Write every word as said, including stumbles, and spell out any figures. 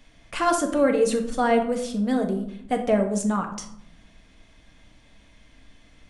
Chaos authorities replied with humility that there was not.